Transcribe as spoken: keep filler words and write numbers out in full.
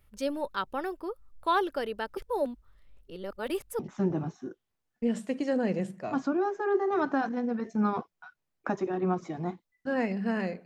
ଯେ ମୁଁ ଆପଣଙ୍କୁ କଲ୍ କରିବାକୁ ଓମ୍ ଇଲୋଗଡି 住んでます。いや、素敵じゃないですまあ、か。それはそれでね、また全然別の価値がありますよね。はいはい。